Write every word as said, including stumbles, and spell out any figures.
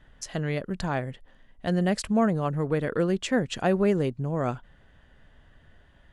Henriette retired, and the next morning on her way to early church I waylaid Nora.